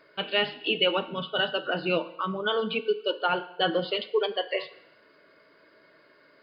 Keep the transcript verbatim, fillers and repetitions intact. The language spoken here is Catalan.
quilòmetres i deu atmosferes de pressió, amb una longitud total de dos-cents quaranta-tres